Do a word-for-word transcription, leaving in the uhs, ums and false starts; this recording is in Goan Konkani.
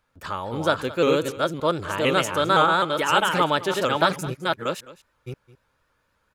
धावून जातकच तो न्हाय नासतना त्याच घामाच्या शेवटांत निखनां खेळटलो आशिल्लो.